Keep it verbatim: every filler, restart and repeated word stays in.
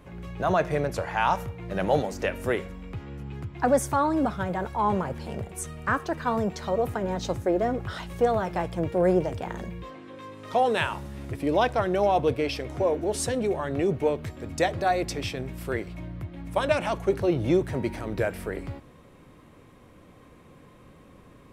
Now my payments are half, and I'm almost debt-free. I was falling behind on all my payments. After calling Total Financial Freedom, I feel like I can breathe again. Call now. If you like our no-obligation quote, we'll send you our new book, The Debt Dietitian, free. Find out how quickly you can become debt-free.